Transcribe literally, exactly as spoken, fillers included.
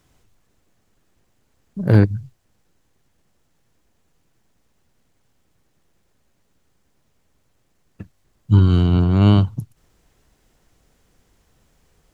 เอออืม